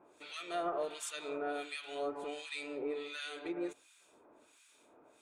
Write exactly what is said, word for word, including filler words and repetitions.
وما أرسلنا من رسول إلا بلسان